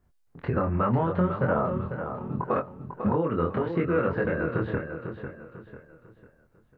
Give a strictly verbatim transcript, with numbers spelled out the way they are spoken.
てか、摩耗を倒したら、ゴールドを落としていくような世代だとしよう。